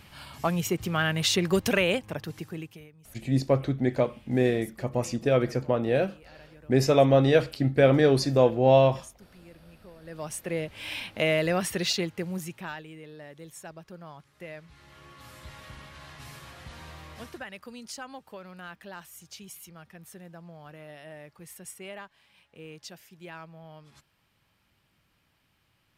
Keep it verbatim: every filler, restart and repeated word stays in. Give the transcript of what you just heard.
Ogni settimana ne scelgo tre tra tutti quelli che mi... J'utilise pas toutes mes, cap mes capacités avec cette manière, mais c'est la manière qui me permet aussi d'avoir le vostre, eh, le vostre scelte musicali del, del sabato notte. Molto bene, cominciamo con una classicissima canzone d'amore eh, questa sera e ci affidiamo